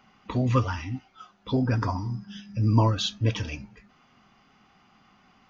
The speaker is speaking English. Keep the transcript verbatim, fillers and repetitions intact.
Paul Verlaine, Paul Gauguin and Maurice Maeterlinck.